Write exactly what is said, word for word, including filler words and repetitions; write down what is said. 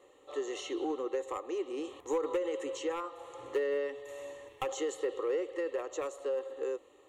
șaptezeci și unu de familii vor beneficia de aceste proiecte, de această